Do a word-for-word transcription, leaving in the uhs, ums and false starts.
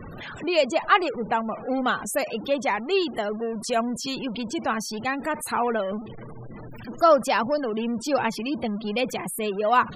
你的这压力有当无有嘛，所以会加食利得牛酱鸡，尤其这段时间较操劳。还有食薰有啉酒，还是你长期咧食西药啊？